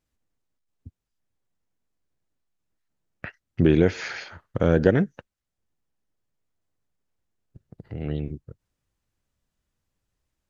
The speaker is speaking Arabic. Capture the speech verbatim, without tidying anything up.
بيلف. آه جنن. مين؟